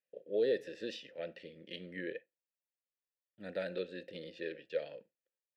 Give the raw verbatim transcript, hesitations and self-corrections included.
我也只是喜欢听音乐，那当然都是听一些比较